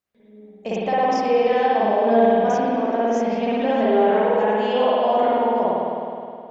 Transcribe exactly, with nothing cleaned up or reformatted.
Está considerada como uno de los más importantes ejemplos del barroco tardío o rococó.